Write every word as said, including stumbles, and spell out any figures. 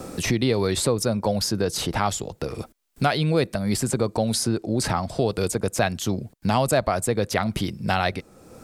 去列为受赠公司的其他所得。那因为等于是这个公司无偿获得这个赞助，然后再把这个奖品拿来给